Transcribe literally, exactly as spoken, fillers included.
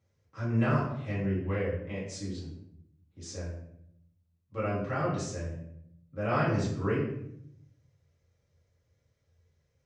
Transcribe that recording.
I'm not Henry Ware, Aunt Susan, he said, but I'm proud to say that I'm his great